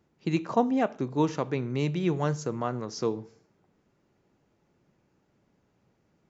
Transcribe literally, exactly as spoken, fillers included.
He did call me up to go shopping maybe once a month or so